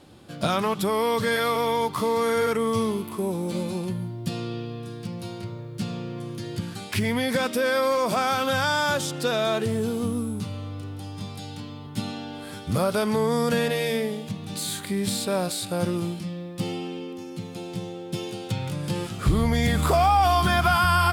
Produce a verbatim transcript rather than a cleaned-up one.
あの峠を越える頃、君が手を離した理由、まだ胸に突き刺さる。踏み込めば